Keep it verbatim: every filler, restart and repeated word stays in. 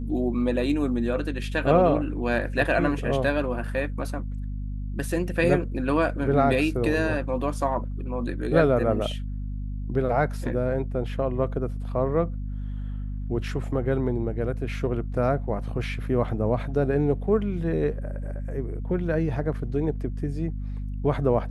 والملايين والمليارات اللي اشتغلوا اه دول، وفي الاخر انا اكيد. مش اه هشتغل وهخاف مثلا. بس انت ده فاهم اللي هو من بالعكس بعيد كده والله. الموضوع صعب، الموضوع لا لا بجد لا لا، مش بالعكس، ده انت ان شاء الله كده تتخرج وتشوف مجال من مجالات الشغل بتاعك وهتخش فيه واحدة واحدة، لأن كل كل أي حاجة في الدنيا بتبتدي واحدة واحدة.